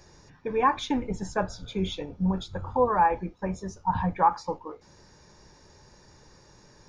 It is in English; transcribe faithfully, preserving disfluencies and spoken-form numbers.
The reaction is a substitution in which the chloride replaces a hydroxyl group.